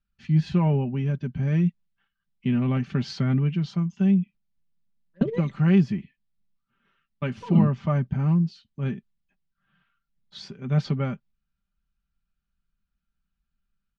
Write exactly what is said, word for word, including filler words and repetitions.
If you saw what we had to pay, you know, like for a sandwich or something, really? You go crazy. Like four hmm. or five pounds. Like that's about